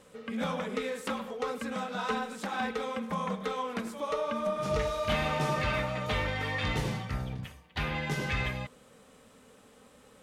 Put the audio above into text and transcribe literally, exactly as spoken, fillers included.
You know we're here, so for once in our lives, let's try going for going and for.